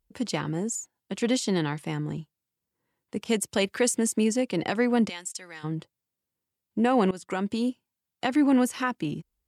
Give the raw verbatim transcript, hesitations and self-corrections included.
pajamas, a tradition in our family. The kids played Christmas music and everyone danced around. No one was grumpy. Everyone was happy,